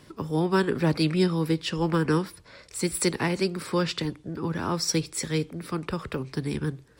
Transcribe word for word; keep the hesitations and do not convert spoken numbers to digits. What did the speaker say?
Roman Wladimirowitsch Romanow sitzt in einigen Vorständen oder Aufsichtsräten von Tochterunternehmen.